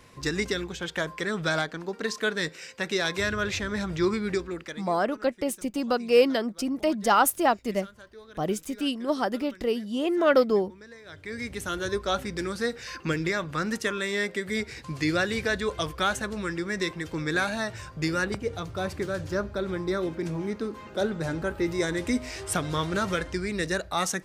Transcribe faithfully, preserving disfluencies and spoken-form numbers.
जल्दी चैनल को सब्सक्राइब करें और बेल आइकन को प्रेस कर दें ताकि आगे आने वाले समय में हम जो भी वीडियो अपलोड करेंगे ಮಾರುಕಟ್ಟೆ ಸ್ಥಿತಿ ಬಗ್ಗೆ ನಂಗೆ ಚಿಂತೆ ಜಾಸ್ತಿ ಆಗ್ತಿದೆ. ಪರಿಸ್ಥಿತಿ ಇನ್ನೂ ಹದಗೆಟ್ರೆ ಏನ್ ಮಾಡೋದು? क्योंकि किसान साथियों काफी दिनों से मंडियां बंद चल रही हैं क्योंकि दिवाली का जो अवकाश है वो मंडियों में देखने को मिला है. दिवाली के अवकाश के बाद जब कल मंडियां ओपन होंगी तो कल भयंकर तेजी आने की संभावना बढ़ती हुई नजर आ सकती है.